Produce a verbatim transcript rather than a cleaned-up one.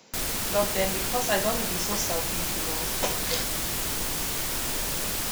love them because I don't want to be so selfish you know